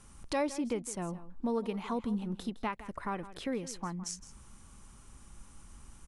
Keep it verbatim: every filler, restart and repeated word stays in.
Darcy did so, Mulligan helping him keep back the crowd of curious ones.